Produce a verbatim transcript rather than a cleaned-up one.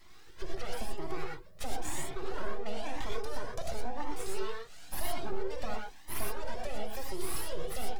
每个人都有不同的东西，所以我们那个所谓的对于自己世界